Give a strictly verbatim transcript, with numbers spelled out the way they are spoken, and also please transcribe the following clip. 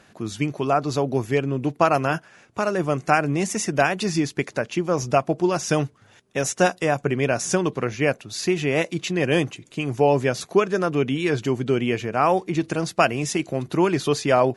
vinculados ao governo do Paraná para levantar necessidades e expectativas da população. Esta é a primeira ação do projeto C G E Itinerante, que envolve as coordenadorias de Ouvidoria Geral e de Transparência e Controle Social.